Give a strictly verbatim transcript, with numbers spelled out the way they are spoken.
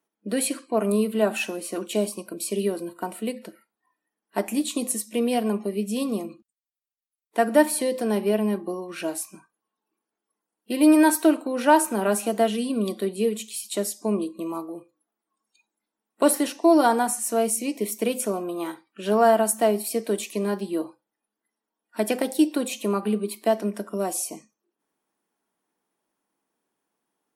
до сих пор не являвшегося участником серьезных конфликтов, отличницы с примерным поведением, тогда все это, наверное, было ужасно. Или не настолько ужасно, раз я даже имени той девочки сейчас вспомнить не могу. После школы она со своей свитой встретила меня, желая расставить все точки над «ё». Хотя какие точки могли быть в пятом-то классе?